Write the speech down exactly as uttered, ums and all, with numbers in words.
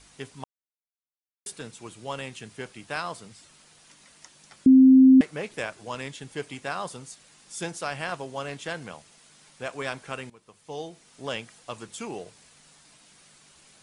if my distance was one inch and fifty thousandths, I might make that one inch and fifty thousandths since I have a one inch end mill. That way I'm cutting with the full length of the tool